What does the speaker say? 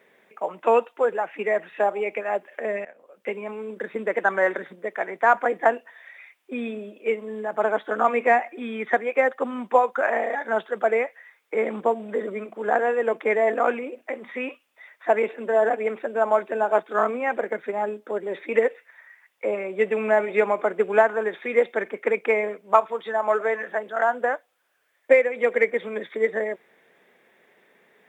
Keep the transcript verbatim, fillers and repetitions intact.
Com tot, pues, la fira s'havia quedat... Eh, teníem un recinte que també era el recinte cada etapa i tal, i en la part gastronòmica, i s'havia quedat com un poc, eh, al nostre parer, eh, un poc desvinculada de lo que era l'oli en si. S'havia centrat, havíem centrat molt en la gastronomia, perquè al final pues, les fires, eh, jo tinc una visió molt particular de les fires, perquè crec que van funcionar molt bé en els anys noranta, però jo crec que són unes fires... Eh,